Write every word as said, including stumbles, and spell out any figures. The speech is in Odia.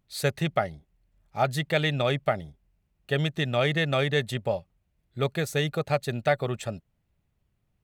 ସେଥିପାଇଁ, ଆଜିକାଲି ନଈପାଣି, କେମିତି ନଈରେ ନଈରେ ଯିବ, ଲୋକେ ସେଇକଥା ଚିନ୍ତା କରୁଛନ୍ ।